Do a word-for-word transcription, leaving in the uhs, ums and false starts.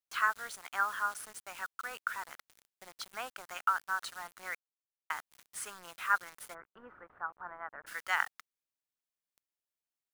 taverns and alehouses, they have great credit, but in Jamaica they ought not to run very debt, seeing the inhabitants there easily sell one another for debt.